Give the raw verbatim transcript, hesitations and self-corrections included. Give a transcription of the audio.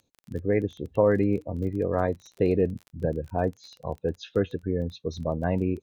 The greatest authority on meteorites stated that the height of its first appearance was about ninety